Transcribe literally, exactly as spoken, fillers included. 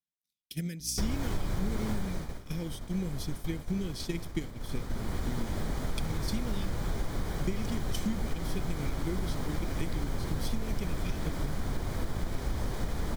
Kan man sige noget? Nu er du, Haus, du må have set flere hundrede Shakespeare-opsætninger. Kan man sige noget om, hvilke typer opsætninger der lykkes og hvilke der ikke lykkes? Kan man sige noget generelt om det?